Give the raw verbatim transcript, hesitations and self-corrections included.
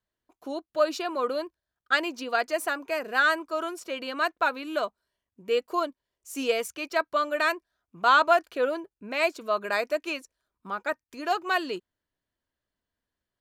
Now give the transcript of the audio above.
खूब पयशे मोडून आनी जिवाचें सामकें रान करून स्टेडियमांत पाविल्लो, देखून सी. ऍस. के. च्या पंगडान बाबत खेळून मॅच वगडायतकीच म्हाका तिडक मारली.